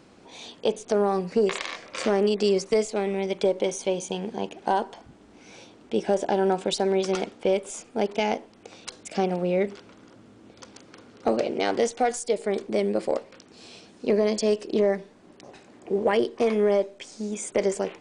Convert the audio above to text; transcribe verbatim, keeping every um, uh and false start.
it's the wrong piece. So I need to use this one where the dip is facing like up, because I don't know, for some reason it fits like that. It's kind of weird. Okay, now this part's different than before. You're going to take your white and red piece that is like